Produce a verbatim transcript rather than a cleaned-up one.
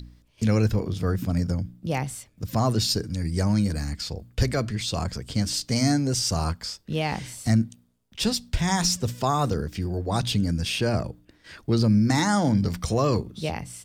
You know what I thought was very funny, though? Yes. The father's sitting there yelling at Axel, pick up your socks. I can't stand the socks. Yes. And just past the father, if you were watching in the show, was a mound of clothes. Yes.